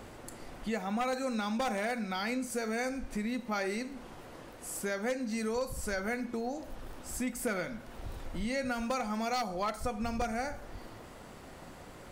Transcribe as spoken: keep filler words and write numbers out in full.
कि हमारा जो नंबर है nine seven three five seven zero seven to six seven, ये नंबर हमारा व्हाट्सअप नंबर है।